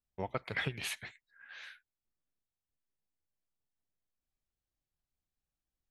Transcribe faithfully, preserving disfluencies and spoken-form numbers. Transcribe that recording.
分かってないんですよね。